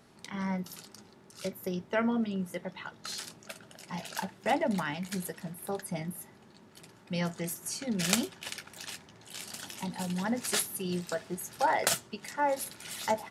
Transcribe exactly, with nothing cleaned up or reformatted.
and it's a thermal mini zipper pouch. I, a friend of mine who's a consultant mailed this to me, and I wanted to see what this was because I've